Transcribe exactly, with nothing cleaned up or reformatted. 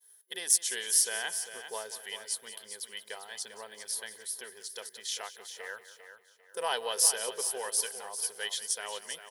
"It is true, sir," replies Venus, winking his weak eyes and running his fingers through his dusty shock of hair, "that I was so before certain observations soured me.